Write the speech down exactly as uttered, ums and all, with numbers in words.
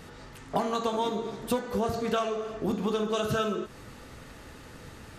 অন্যতম চক্ষু হসপিটাল উদ্বোধন করেছেন।